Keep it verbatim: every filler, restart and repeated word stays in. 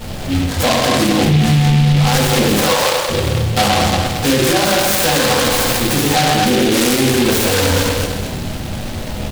They're just sounds. You just have to get an easy sound.